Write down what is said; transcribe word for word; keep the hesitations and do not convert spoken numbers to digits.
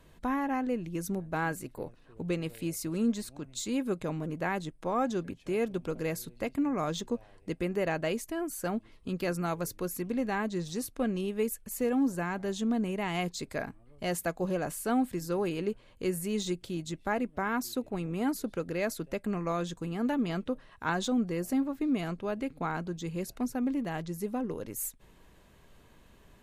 paralelismo básico, o benefício indiscutível que a humanidade pode obter do progresso tecnológico dependerá da extensão em que as novas possibilidades disponíveis serão usadas de maneira ética. Esta correlação, frisou ele, exige que, de par e passo com o imenso progresso tecnológico em andamento, haja um desenvolvimento adequado de responsabilidades e valores.